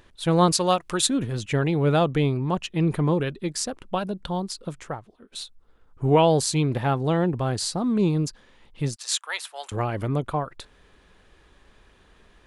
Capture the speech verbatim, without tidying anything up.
Sir Launcelot pursued his journey without being much incommoded except by the taunts of travelers, who all seemed to have learned by some means his disgraceful drive in the cart.